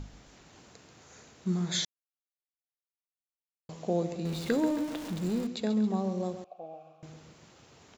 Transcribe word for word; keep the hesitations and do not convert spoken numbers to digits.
Маша молоко везет детям молоко.